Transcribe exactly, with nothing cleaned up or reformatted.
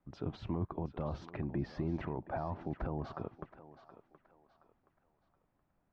Clouds of smoke or dust can be seen through a powerful telescope.